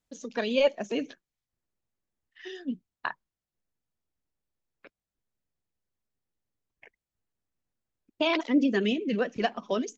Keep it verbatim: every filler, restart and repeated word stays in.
السكريات اساسا. كان عندي زمان، دلوقتي لا خالص.